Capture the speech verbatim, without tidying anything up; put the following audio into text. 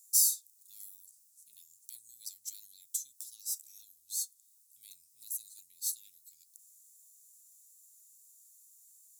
you know, big movies are generally two plus hours. I mean, nothing's going to be a Snyder Cut.